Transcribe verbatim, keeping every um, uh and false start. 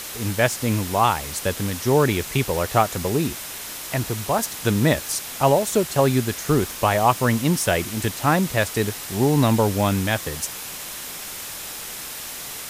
investing lies that the majority of people are taught to believe. And to bust the myths, I'll also tell you the truth by offering insight into time-tested rule number one methods